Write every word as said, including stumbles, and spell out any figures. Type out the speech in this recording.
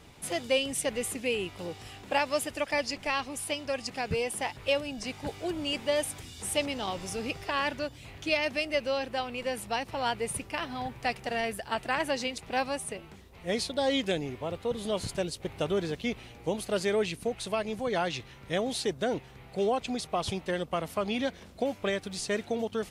Procedência desse veículo. Para você trocar de carro sem dor de cabeça, eu indico Unidas Seminovos. O Ricardo, que é vendedor da Unidas, vai falar desse carrão que está aqui atrás, atrás da gente para você. É isso daí, Dani. Para todos os nossos telespectadores aqui, vamos trazer hoje Volkswagen Voyage. É um sedã com ótimo espaço interno para a família, completo de série com motor